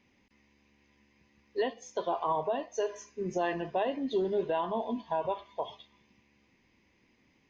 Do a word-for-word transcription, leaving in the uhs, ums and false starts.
Letztere Arbeit setzten seine beiden Söhne Werner und Herbert fort.